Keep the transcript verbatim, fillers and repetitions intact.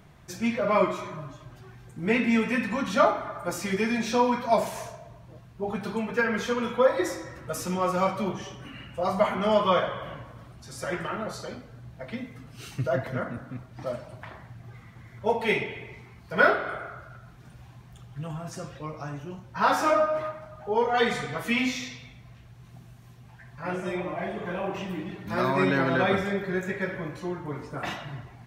Speak about you. Maybe you did good job بس you didn't show it off. ممكن تكون بتعمل شغل كويس بس ما ظهرتوش فاصبح ان هو ضايع. استاذ سعيد معنا؟ استاذ سعيد؟ اكيد؟ متأكد ها؟ طيب. اوكي تمام؟ No HACCP or ايزو؟ HACCP or ايزو مفيش handling analyzing critical control points.